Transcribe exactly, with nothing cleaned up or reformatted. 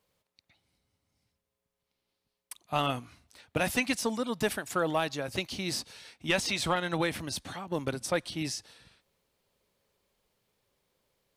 Um, but I think it's a little different for Elijah. I think he's, yes, he's running away from his problem, but it's like he's,